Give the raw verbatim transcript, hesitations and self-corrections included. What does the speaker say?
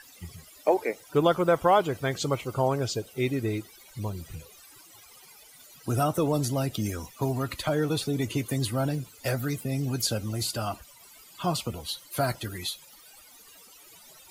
Okay. Good luck with that project. Thanks so much for calling us at eight eight eight, money pit. Without the ones like you, who work tirelessly to keep things running, everything would suddenly stop. Hospitals, factories,